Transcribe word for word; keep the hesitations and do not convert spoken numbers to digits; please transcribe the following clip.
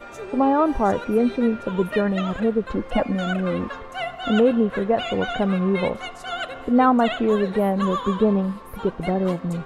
For my own part, the incidents of the journey had hitherto kept me amused, and made me forgetful of coming evils, but now my fears again were beginning to get the better of me.